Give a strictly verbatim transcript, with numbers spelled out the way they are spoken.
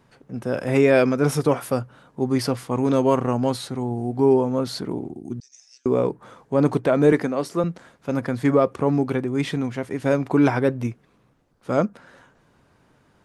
انت هي مدرسة تحفة، وبيسفرونا برا مصر وجوه مصر و- والدنيا حلوة و... وانا كنت امريكان اصلا، فانا كان في بقى بروم وجراديويشن ومش عارف ايه، فاهم كل الحاجات دي، فاهم.